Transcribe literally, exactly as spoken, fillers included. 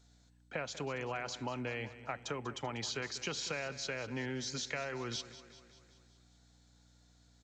Passed away last Monday, October twenty-sixth. Just sad, sad news. This guy was